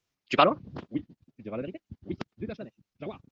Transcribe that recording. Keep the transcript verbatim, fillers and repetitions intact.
Tu parles loin? Oui. Tu diras la vérité? Oui. Deux personnes. Jaguar.